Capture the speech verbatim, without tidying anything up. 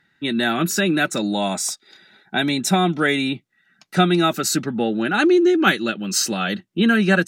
it now. I'm saying that's a loss. I mean, Tom Brady coming off a Super Bowl win. I mean, they might let one slide. You know, you got to